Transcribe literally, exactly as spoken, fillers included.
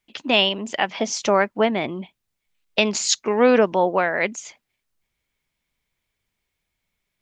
Names of historic women. Inscrutable words.